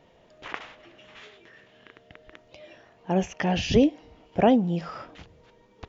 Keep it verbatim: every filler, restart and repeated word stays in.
расскажи про них